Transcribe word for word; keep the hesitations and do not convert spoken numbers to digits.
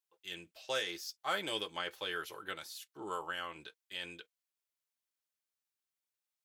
in place, I know that my players are going to screw around and